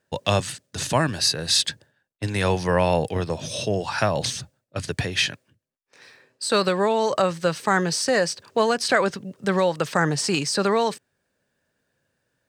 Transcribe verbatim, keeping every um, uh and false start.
of the pharmacist in the overall or the whole health of the patient? So the role of the pharmacist, well, let's start with the role of the pharmacy. So the role of